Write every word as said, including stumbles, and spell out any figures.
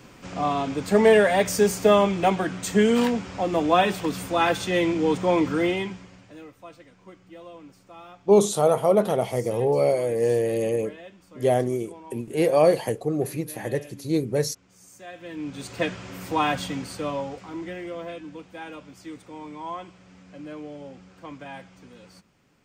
Um, the Terminator X system number two on the lights was flashing, well, was going green, and then it would flash like a quick yellow in the stop. بص انا هقول لك على حاجه. هو آه يعني الاي اي هيكون مفيد في حاجات كتير، بس seven just kept flashing, so I'm gonna go ahead and look that up and see what's going on, and then we'll come back to this.